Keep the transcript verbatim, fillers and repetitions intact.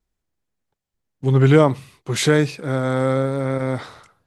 Bunu biliyorum. Bu şey eee,